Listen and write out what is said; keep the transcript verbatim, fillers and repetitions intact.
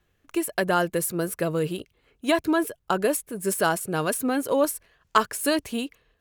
کِس عدالتَس منٛز گوٲہی، یَتھ منٛز اگست زٕ ساس نوَس منٛز اوس اکھ سٲتھی۔